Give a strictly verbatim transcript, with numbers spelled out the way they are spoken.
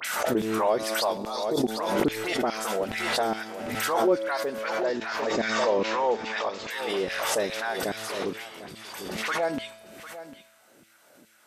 หนึ่งร้อยสิบสองผู้ที่มาสงวนชาติเพราะว่าการเป็นปัจจัยหลักในการก่อโรคในออสเตรเลียแซงหน้าการสูบบุหรี่